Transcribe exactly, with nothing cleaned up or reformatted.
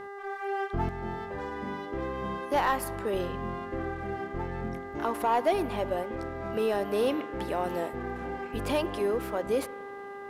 Let us pray. Our Father in heaven, may your name be honored. We thank you for this